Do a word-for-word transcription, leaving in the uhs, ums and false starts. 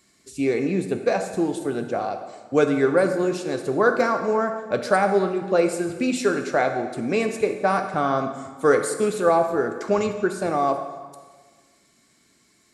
year and use the best tools for the job. Whether your resolution is to work out more, or travel to new places, be sure to travel to manscaped dot com for exclusive offer of twenty percent off